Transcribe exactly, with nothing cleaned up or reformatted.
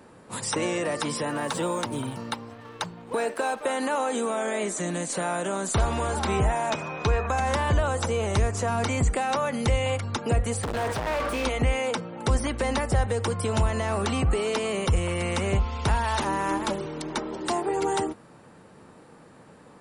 Say that you shall not journey. Wake up and know you are raising a child on someone's behalf. Whereby I know say your child is kaonde. Ngati suna chai N A. Uzipenda chabe kuti mwana ulipe.